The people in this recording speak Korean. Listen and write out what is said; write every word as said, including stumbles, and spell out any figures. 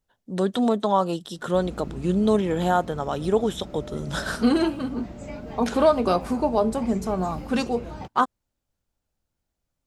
멀뚱멀뚱하게 있기 그러니까 뭐 윷놀이를 해야 되나 막 이러고 있었거든. 아, 그러니까요. 그거 완전 괜찮아. 그리고